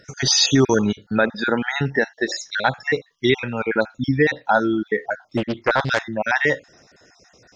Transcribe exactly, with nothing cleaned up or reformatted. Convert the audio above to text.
professioni maggiormente attestate erano relative alle attività marinare